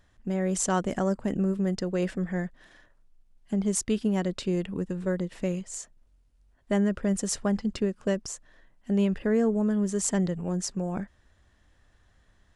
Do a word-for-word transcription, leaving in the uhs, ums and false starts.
Mary saw the eloquent movement away from her, and his speaking attitude with averted face. Then the princess went into eclipse, and the imperial woman was ascendant once more.